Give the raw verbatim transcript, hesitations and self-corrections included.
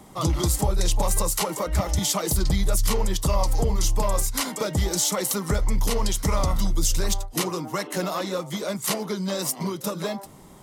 Du bist voll der Spaß, das voll verkackt, die Scheiße, die das Klo nicht traf, ohne Spaß. Bei dir ist Scheiße, Rappen chronisch bra. Du bist schlecht, hohl und wack, keine Eier wie ein Vogelnest, null Talent.